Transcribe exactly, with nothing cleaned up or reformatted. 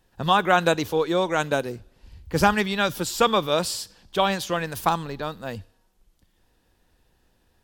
And my granddaddy fought your granddaddy. Because how many of you know, for some of us, giants run in the family, don't they?